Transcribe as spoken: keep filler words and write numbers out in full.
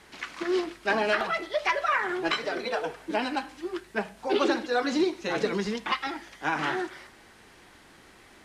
Nah, nah, nah. Nah, dekat tu bang. Nah, kejap, kejap. Nah, nah, nah. Nah, kau kau sana, cakap dari sini. Saya cakap dari sini. Ah, ah.